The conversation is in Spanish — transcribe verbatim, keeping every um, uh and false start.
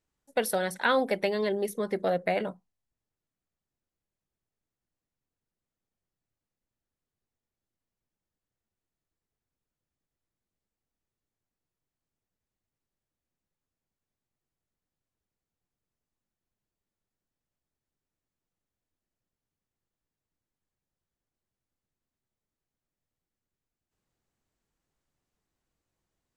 personas, aunque tengan el mismo tipo de pelo.